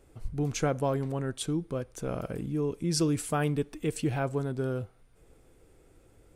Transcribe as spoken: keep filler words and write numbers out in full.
Boom Trap Volume one or two, but uh, you'll easily find it if you have one of the